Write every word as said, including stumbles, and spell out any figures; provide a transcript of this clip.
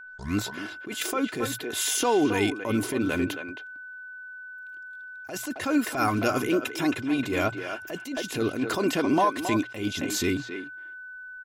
which focused solely on Finland. As the co-founder of Ink Tank Media, a digital and content marketing agency,